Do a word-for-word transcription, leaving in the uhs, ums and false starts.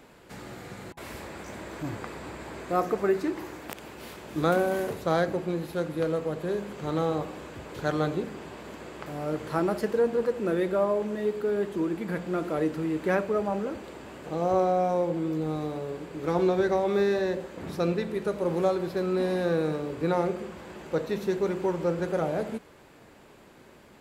तो आपका परिचय? मैं सहायक उप निरीक्षक जिला पाचे, थाना खैरलांजी। थाना क्षेत्र अंतर्गत नवेगांव में एक चोरी की घटना कारित हुई है, क्या है पूरा मामला? ग्राम नवेगांव में संदीप पिता प्रभुलाल बिसेन ने दिनांक पच्चीस छः को रिपोर्ट दर्ज कर आया कि